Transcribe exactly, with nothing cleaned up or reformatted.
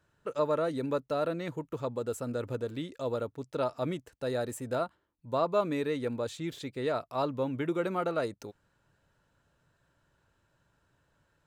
ಅವರ ಎಂಬತ್ತಾರನೇ ಹುಟ್ಟುಹಬ್ಬದ ಸಂದರ್ಭದಲ್ಲಿ ಅವರ ಪುತ್ರ ಅಮಿತ್ ತಯಾರಿಸಿದ ಬಾಬಾ ಮೇರೆ ಎಂಬ ಶೀರ್ಷಿಕೆಯ ಆಲ್ಬಮ್ ಬಿಡುಗಡೆ ಮಾಡಲಾಯಿತು.